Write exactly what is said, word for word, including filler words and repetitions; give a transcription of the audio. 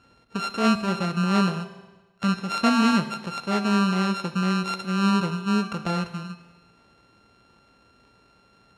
The strength was abnormal, and for some minutes the quivering mass of men strained and heaved about him.